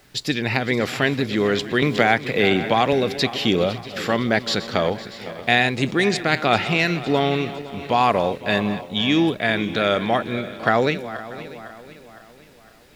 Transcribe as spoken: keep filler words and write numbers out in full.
Interested in having a friend of yours bring back a bottle of tequila from Mexico, and he brings back a hand-blown bottle, and you and uh, Martin Crowley